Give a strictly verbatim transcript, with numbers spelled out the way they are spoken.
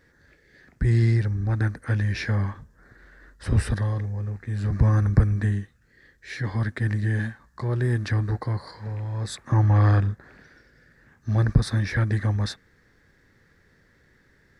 पीर मदद अली शाह, ससुराल वालों की ज़ुबान बंदी, शोहर के लिए काले जादू का ख़ास अमल, मनपसंद शादी का मसला।